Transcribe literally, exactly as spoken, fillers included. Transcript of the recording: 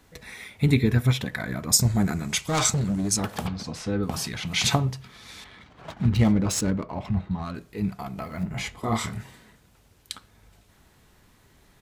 Integrierter Verstecker, ja, das nochmal in anderen Sprachen. Und wie gesagt, das ist dasselbe, was hier schon stand. Und hier haben wir dasselbe auch nochmal in anderen Sprachen.